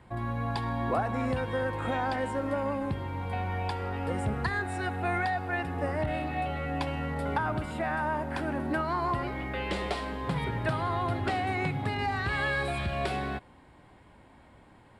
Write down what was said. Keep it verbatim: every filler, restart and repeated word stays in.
Why the other cries alone? There's an answer for everything. I wish I could have known. So don't make me ask.